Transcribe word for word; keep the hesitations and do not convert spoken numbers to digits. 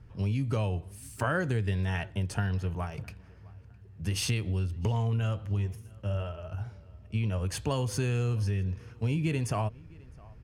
when you go further than that in terms of like the shit was blown up with uh you know explosives, and when you get into all